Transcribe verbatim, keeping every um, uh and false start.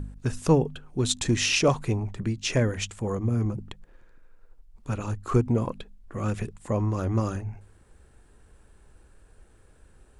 The thought was too shocking to be cherished for a moment, but I could not drive it from my mind.